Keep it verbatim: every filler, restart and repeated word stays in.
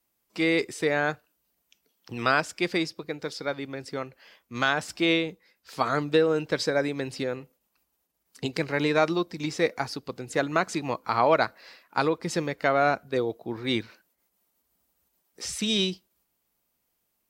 que sea más que Facebook en tercera dimensión, más que Farmville en tercera dimensión, y que en realidad lo utilice a su potencial máximo. Ahora, algo que se me acaba de ocurrir. Si